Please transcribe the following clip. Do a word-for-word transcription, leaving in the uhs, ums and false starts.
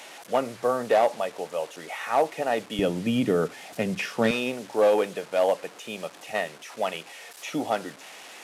one burned out Michael Veltri. How can I be a leader and train, grow, and develop a team of ten, twenty, two hundred,